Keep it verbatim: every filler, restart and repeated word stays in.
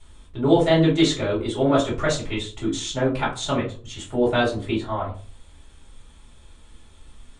The north end of Disko is almost a precipice to its snow-capped summit, which is four thousand feet high.